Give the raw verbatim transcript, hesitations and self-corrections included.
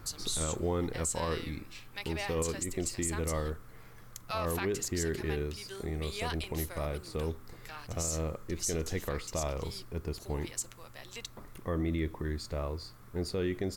at one F R each. And so you can see that our our width here is, you know, seven twenty-five. So uh, it's going to take our styles at this point, our media query styles. And so you can